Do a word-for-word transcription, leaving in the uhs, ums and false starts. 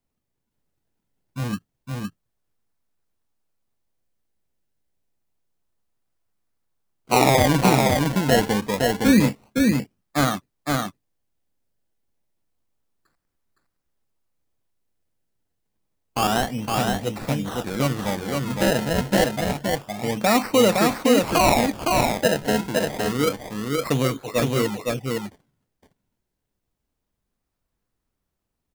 嗯嗯嗯，对对对对对，嗯嗯嗯哎，你看你这喷血认识到认识到我刚说的刚说的套套，十十是不是不合适？不合适？